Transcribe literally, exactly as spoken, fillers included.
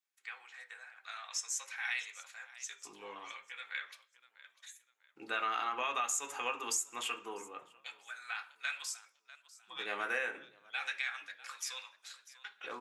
الجو الهادي ده انا اصلا السطح عالي بقى فاهم، ست ادوار الله. بقى وكده فاهم. ده انا انا بقعد على السطح برضه بس اتناشر دور بقى. ولع لا بص، بجمدان. لا ده جاي عندك خلصانه. يلا.